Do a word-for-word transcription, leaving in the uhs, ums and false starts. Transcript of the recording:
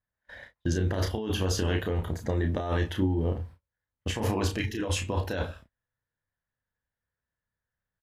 je les aime pas trop, tu vois, c'est vrai que quand, quand t'es dans les bars et tout, euh, franchement, faut respecter leurs supporters.